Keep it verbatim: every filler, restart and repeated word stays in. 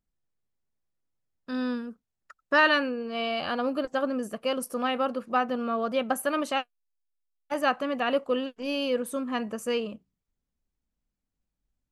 امم فعلا. آه، انا ممكن استخدم الذكاء الاصطناعي برضو في بعض المواضيع، بس انا مش عايزه اعتمد عليه، كل دي رسوم هندسيه.